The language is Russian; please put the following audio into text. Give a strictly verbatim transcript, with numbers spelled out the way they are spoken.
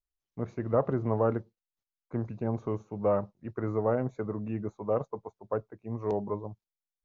Мы всегда признавали компетенцию Суда и призываем все другие государства поступать таким же образом.